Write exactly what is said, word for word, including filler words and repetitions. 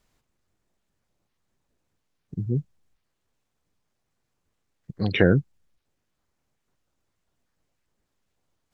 Hmm. Okay.